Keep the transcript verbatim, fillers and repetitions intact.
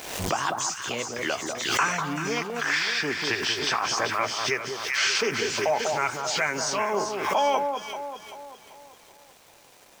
Babskie plotki. A nie krzyczysz czasem, aż cię szyby w oknach trzęsą? O!